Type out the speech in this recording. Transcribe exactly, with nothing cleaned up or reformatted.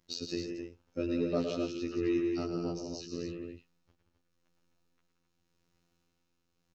University, earning a bachelor's degree and a master's degree.